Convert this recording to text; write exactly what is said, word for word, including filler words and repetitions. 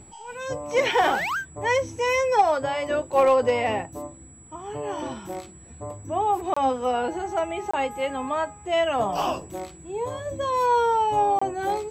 あらちゃん、何してんの台所で。あら、ばあばがささみ咲いてんの待ってろ。やだー。